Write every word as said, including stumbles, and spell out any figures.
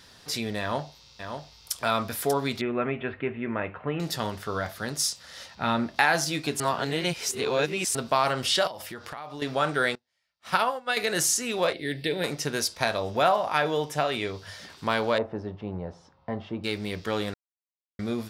to you now. Now, um, before we do, let me just give you my clean tone for reference. Um, as you can see on the bottom shelf, you're probably wondering, how am I going to see what you're doing to this pedal? Well, I will tell you, my wife is a genius, and she gave me a brilliant move.